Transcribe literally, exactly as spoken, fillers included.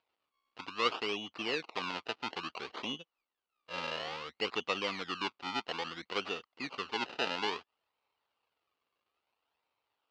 potrebbe essere utile con una tecnica di coaching, eh, perché parliamo di obiettivi, parliamo di progetti che sono le